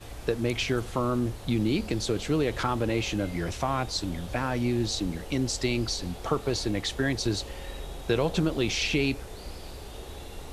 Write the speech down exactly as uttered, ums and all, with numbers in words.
that makes your firm unique. And so it's really a combination of your thoughts and your values and your instincts and purpose and experiences that ultimately shape